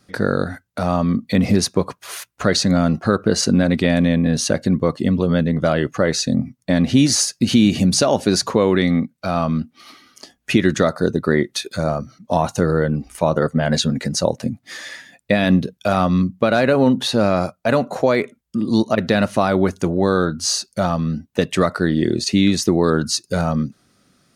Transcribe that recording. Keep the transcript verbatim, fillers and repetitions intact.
um, in his book, Pricing on Purpose, and then again in his second book, Implementing Value Pricing. And he's he himself is quoting um, Peter Drucker, the great uh, author and father of management consulting. And um, but I don't uh, I don't quite identify with the words um, that Drucker used. He used the words um,